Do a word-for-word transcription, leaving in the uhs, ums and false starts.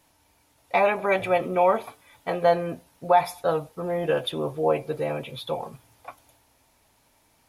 Outerbridge went north and then west of Bermuda to avoid the damaging storm.